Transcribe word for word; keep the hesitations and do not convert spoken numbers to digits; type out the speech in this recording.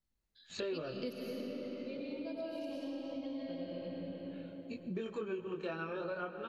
सही एक बात है। डिसिप्लिन का जो एक सेंस है ना, बिल्कुल बिल्कुल, क्या नाम है, अगर आप ना